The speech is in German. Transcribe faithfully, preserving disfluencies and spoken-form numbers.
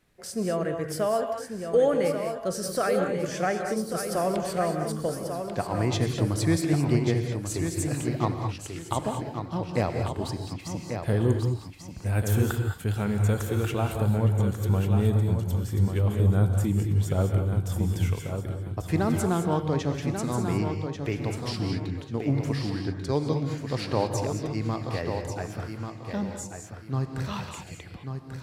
Jahre bezahlt, ohne dass es zu einer Überschreitung des Zahlungsrahmens kommt. Der Armeechef Thomas Hüsli hingegen sieht es ein bisschen anders. Aber auch er will positiv sein. Hey, Luke, ja, jetzt vielleicht, vielleicht habe ich jetzt echt viele schlechte Morgen, jetzt mache ich nicht und jetzt muss ich ja ein bisschen nett sein mit mir selber, das kommt schon selber. Was die Finanzen angeht, da ist auch die Schweizer Armee weder verschuldet noch unverschuldet, sondern da steht sie am Thema Geld einfach ganz neutral gegenüber.